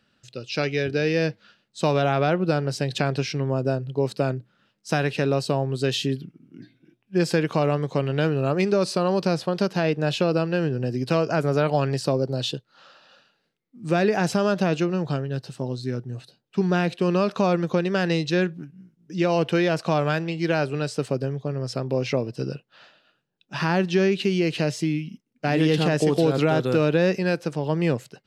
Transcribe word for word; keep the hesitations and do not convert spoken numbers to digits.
افتاد. شاگردای صابر ابر بودن، مثلا چند تاشون اومدن گفتن سر کلاس آموزشی یه سری کارا میکنه، نمیدونم این داستانا متاسفانه تا تایید نشه آدم نمیدونه دیگه، تا از نظر قانونی ثابت نشه. ولی اصلا من تعجب نمیکنم این اتفاق زیاد میفته. تو مکدونالد کار میکنی، منیجر یه آتویی از کارمند میگیره، از اون استفاده میکنه، مثلا باهاش رابطه داره. هر جایی که یه کسی برای یه کسی قدرت, قدرت داره. داره این اتفاقا میفته.